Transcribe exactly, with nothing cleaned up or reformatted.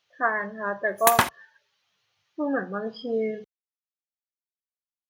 ทานค่ะ แต่ก็ คือเหมือนบางที